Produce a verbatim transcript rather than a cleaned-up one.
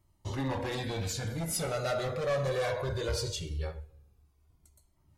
Nel suo primo periodo di servizio la nave operò nelle acque della Sicilia.